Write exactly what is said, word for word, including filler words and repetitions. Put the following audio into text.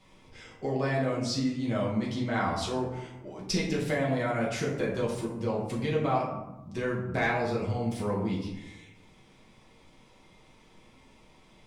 Orlando and see, you know, Mickey Mouse, or, or take their family on a trip that they'll for, they'll forget about their battles at home for a week.